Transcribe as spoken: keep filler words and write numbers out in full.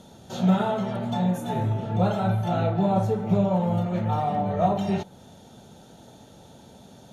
Smile and still, while I fly waterborne, we are all fish.